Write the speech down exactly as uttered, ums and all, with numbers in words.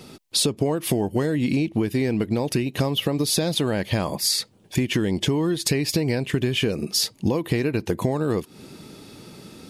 Support for Where You Eat with Ian McNulty comes from the Sazerac House, featuring tours, tasting, and traditions, located at the corner of